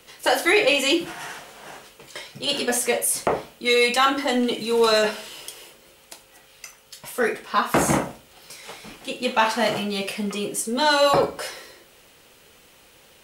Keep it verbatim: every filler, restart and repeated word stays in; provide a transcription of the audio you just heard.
So it's very easy. You get your biscuits, you dump in your fruit puffs, get your butter and your condensed milk,